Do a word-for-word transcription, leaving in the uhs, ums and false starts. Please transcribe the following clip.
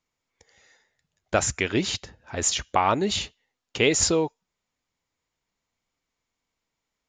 Das Gericht heißt spanisch Queso